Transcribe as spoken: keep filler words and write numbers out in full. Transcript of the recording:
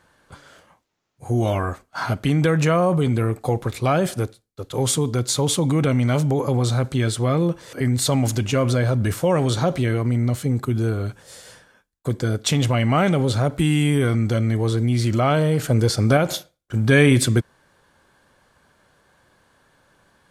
who are happy in their job, in their corporate life. That that also that's also good. I mean, I've bo- I was happy as well in some of the jobs I had before. I was happy. I mean, nothing could uh, could uh, change my mind. I was happy, and then it was an easy life, and this and that. Today, it's a bit.